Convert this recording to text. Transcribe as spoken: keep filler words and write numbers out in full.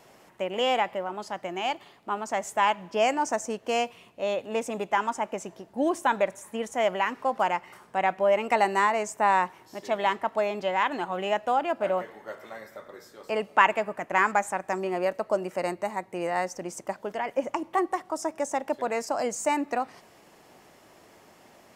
cartelera que vamos a tener, vamos a estar llenos, así que eh, les invitamos a que si gustan vestirse de blanco para, para poder engalanar esta noche sí. blanca, pueden llegar, no es obligatorio, pero el Parque Cucatlán está precioso. El Parque Cucatlán va a estar también abierto con diferentes actividades turísticas culturales. Hay tantas cosas que hacer que sí. por eso el centro